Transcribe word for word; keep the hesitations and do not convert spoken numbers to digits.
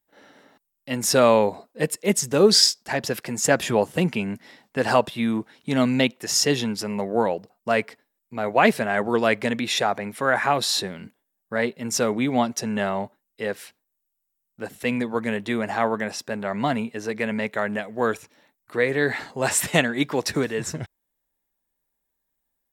And so it's it's those types of conceptual thinking that help you, you know, make decisions in the world. Like my wife and I were like going to be shopping for a house soon, right? And so we want to know if the thing that we're going to do and how we're going to spend our money, is it going to make our net worth greater, less than, or equal to it is?